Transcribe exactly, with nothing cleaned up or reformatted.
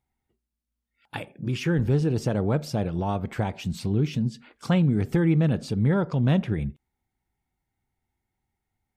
I, be sure and visit us at our website at Law of Attraction Solutions. Claim your thirty minutes of miracle mentoring.